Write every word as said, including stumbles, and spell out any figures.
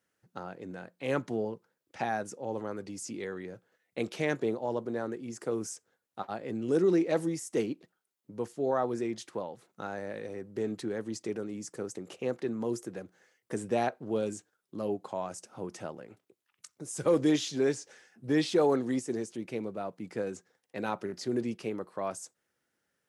uh, in the ample paths all around the D C area, and camping all up and down the East Coast uh, in literally every state before I was age twelve. I, I had been to every state on the East Coast and camped in most of them because that was low-cost hoteling. So this this this show in recent history came about because an opportunity came across